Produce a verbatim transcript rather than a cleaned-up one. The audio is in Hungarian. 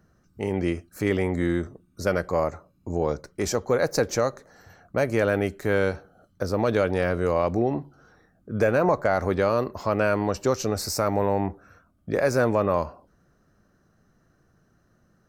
indie feelingű zenekar volt. És akkor egyszer csak megjelenik ez a magyar nyelvű album, de nem akárhogyan, hanem most gyorsan összeszámolom, ugye ezen van a